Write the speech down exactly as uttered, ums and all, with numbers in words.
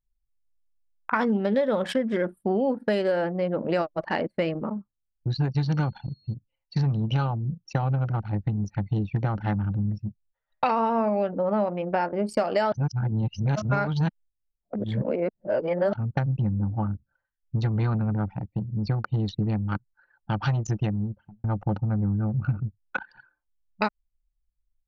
啊，你们那种是指服务费的那种料台费吗？不是，就是料台费，就是你一定要交那个料台费，你才可以去料台拿东西。哦，我懂了，我明白了，就小料那啥也行啊，那啊，不是不是，我以为呃免得常单点的话，你就没有那个料台费，你就可以随便买，哪怕你只点了一盘那个普通的牛肉。